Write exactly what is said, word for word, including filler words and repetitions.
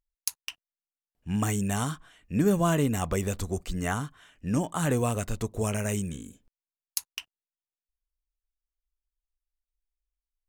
Maina niwe wari namba ithatu gukinya no ari wa gatatu kwara raini.